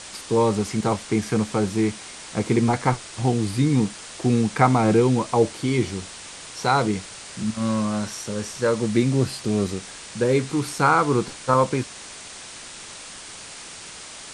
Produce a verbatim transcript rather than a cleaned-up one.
gostosa, assim, tava pensando fazer aquele macarrãozinho com camarão ao queijo, sabe? Nossa, vai ser algo bem gostoso. Daí pro sábado, tava pensando